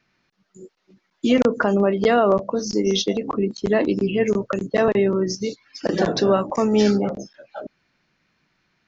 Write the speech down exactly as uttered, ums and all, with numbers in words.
Iyirukanwa ry'aba bakozi rije rikurikira iriheruka ry'abayobozi batatu ba Komine